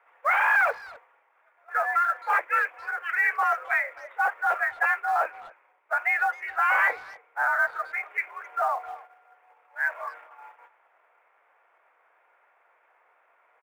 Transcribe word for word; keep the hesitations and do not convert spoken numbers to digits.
¡Los motherfuckers! ¡Sufrimos, güey! ¡Estás aventando sonidos y likes para nuestro pinche gusto! ¡Huevos!